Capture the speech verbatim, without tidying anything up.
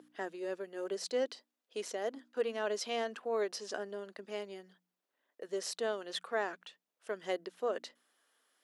"Have you ever noticed it?" he said, putting out his hand towards his unknown companion. "This stone is cracked from head to foot."